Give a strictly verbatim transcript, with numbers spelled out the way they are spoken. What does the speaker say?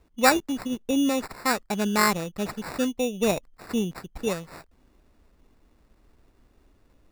Right into the inmost heart of a matter does his simple wit seem to pierce.